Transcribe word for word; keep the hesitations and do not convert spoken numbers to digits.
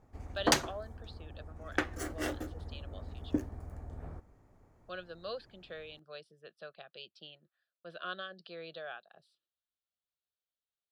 but is all in pursuit of a more equitable and sustainable future. One of the most contrarian voices at SOCAP eighteen was Anand Giridharadas.